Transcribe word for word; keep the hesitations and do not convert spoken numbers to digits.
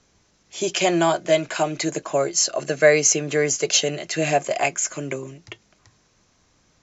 he cannot then come to the courts of the very same jurisdiction to have the acts condoned.